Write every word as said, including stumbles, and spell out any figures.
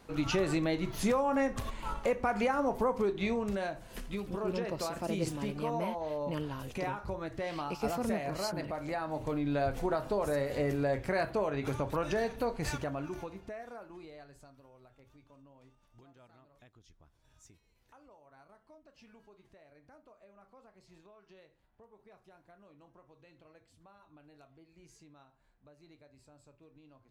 Dodicesima edizione e parliamo proprio di un, di un progetto artistico né a me, né che ha come tema la terra. Ne parliamo con il curatore e il creatore di questo progetto che si chiama Lupo di Terra. Lui è Alessandro Olla, che è qui con noi. Buongiorno, Alessandro. Eccoci qua. Sì. Allora, raccontaci il Lupo di Terra. Intanto è una cosa che si svolge proprio qui a fianco a noi, non proprio dentro l'ex M A, ma nella bellissima Basilica di San Saturnino che